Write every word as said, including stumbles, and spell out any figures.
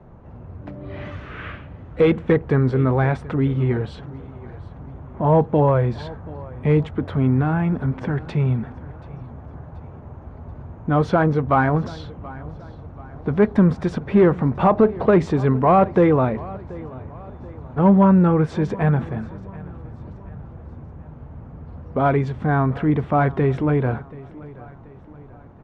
Eight victims in the last three years. All boys, aged between nine and thirteen. No signs of violence. The victims disappear from public places in broad daylight. No one notices anything. Bodies are found three to five days later.